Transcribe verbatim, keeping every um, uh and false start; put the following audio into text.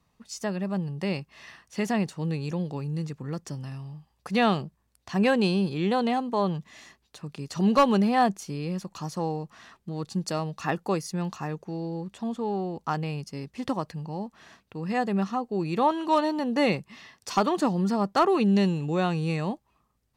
시작을 해봤는데 세상에 저는 이런 거 있는지 몰랐잖아요. 그냥 당연히 일 년에 한 번 저기 점검은 해야지 해서 가서 뭐 진짜 뭐 갈 거 있으면 갈고 청소 안에 이제 필터 같은 거 또 해야 되면 하고 이런 건 했는데 자동차 검사가 따로 있는 모양이에요.